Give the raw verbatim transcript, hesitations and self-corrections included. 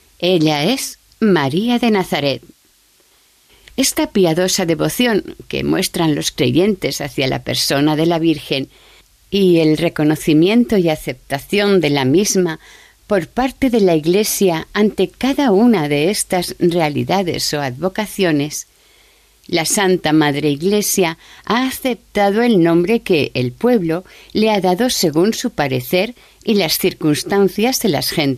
Ella es María de Nazaret. Esta piadosa devoción que muestran los creyentes hacia la persona de la Virgen y el reconocimiento y aceptación de la misma por parte de la Iglesia ante cada una de estas realidades o advocaciones, la Santa Madre Iglesia ha aceptado el nombre que el pueblo le ha dado según su parecer y las circunstancias de las gentes